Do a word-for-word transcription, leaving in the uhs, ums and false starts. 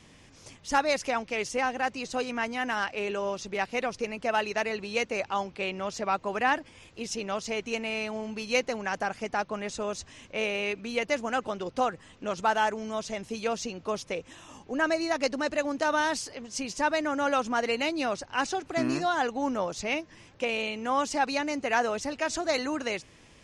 Sabes que aunque sea gratis hoy y mañana, eh, los viajeros tienen que validar el billete, aunque no se va a cobrar, y si no se tiene un billete, una tarjeta con esos eh, billetes, bueno, el conductor nos va a dar uno sencillo sin coste. Una medida que tú me preguntabas si saben o no los madrileños, ha sorprendido mm. a algunos, ¿eh? que no se habían enterado. Es el caso de Lourdes.